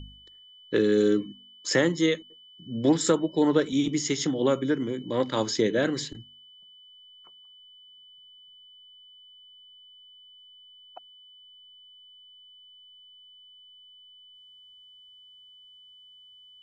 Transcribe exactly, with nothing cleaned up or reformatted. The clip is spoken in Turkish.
Ee, Sence Bursa bu konuda iyi bir seçim olabilir mi? Bana tavsiye eder misin?